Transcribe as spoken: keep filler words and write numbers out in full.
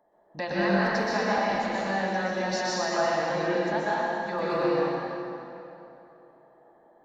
Bernardo Txetxararen zuzendari klasikikoaren erdibiltzat jo ohi da.